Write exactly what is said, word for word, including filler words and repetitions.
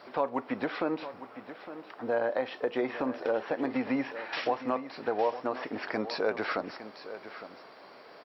thought would be different. The adjacent uh, segment disease was not, there was no significant uh, difference.